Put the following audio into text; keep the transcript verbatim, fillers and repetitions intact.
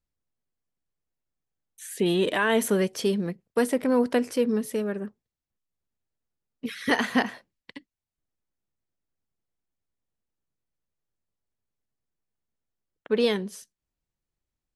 Sí, ah, eso de chisme. Puede ser que me gusta el chisme, sí, es verdad. Friends.